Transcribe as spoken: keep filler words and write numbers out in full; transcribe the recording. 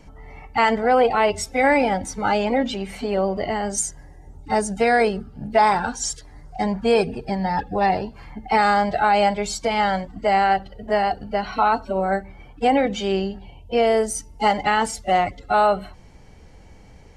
And really, I experience my energy field as, as very vast and big in that way. And I understand that the, the Hathor energy is an aspect of